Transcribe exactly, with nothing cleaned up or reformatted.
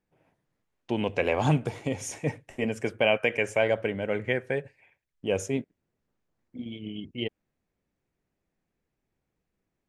tú no te levantes, tienes que esperarte que salga primero el jefe y así. Y, y